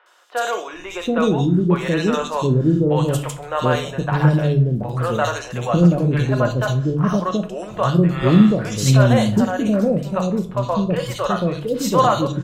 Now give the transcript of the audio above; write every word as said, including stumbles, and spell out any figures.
숫자를 올리겠다고 뭐 예를 들어서 뭐 저쪽 동남아에 있는 나라들 뭐 그런 나라들 데리고 와서 경기를 해봤자 아무런 도움도 안 되고요. 그 시간에 차라리 부팅가 붙어서 깨지더라도 지더라도